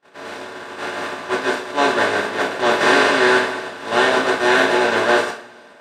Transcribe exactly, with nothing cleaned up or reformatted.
with this plug right here.